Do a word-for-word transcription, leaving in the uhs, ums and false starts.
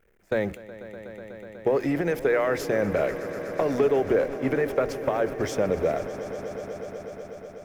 think, well, even if they are sandbagged, a little bit, even if that's five percent of that,